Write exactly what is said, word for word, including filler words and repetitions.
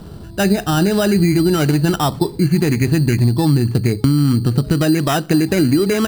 ताकि आने वाली वीडियो की नोटिफिकेशन आपको इसी तरीके से देखने को मिल सके। हम्म तो सबसे पहले बात कर लेते हैं ल्यू डे में